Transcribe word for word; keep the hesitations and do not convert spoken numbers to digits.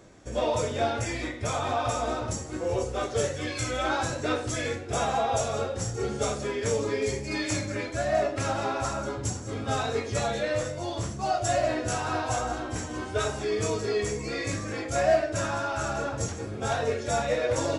Moja rika, ostače ti rada svita, zasijuli i primena, naličaje uspodena, zasijuli i primena, naličaje uspodena.